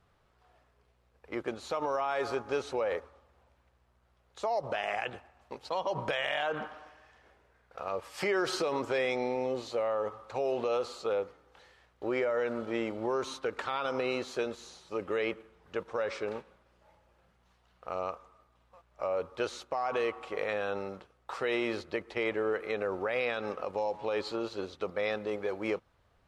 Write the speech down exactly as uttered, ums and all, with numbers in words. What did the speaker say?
You can summarize it this way. It's all bad. It's all bad. Uh, fearsome things are told us that we are in the worst economy since the Great Depression. Uh, a despotic and crazed dictator in Iran, of all places, is demanding that we